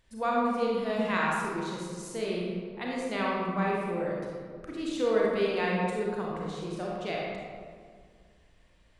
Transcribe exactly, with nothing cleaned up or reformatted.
One within her house it wishes to see, and is now on the way for it, pretty sure of being able to accomplish his object.